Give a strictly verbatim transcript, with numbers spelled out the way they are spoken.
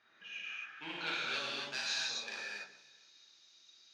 Um cartão